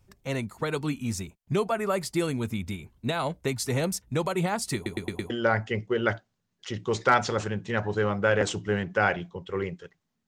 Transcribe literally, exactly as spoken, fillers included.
and incredibly easy. Nobody likes dealing with E D. Now, thanks to Hims, nobody has to. Anche in quella circostanza la Fiorentina poteva andare ai supplementari contro l'Inter.